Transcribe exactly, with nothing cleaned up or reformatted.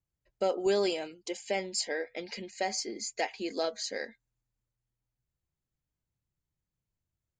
But William defends her and confesses that he loves her.